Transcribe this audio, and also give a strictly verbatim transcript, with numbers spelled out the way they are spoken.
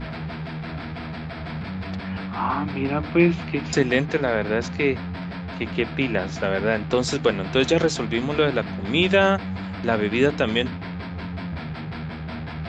Ah, mira, pues qué excelente, la verdad es que, que qué pilas, la verdad. Entonces, bueno, entonces ya resolvimos lo de la comida, la bebida también.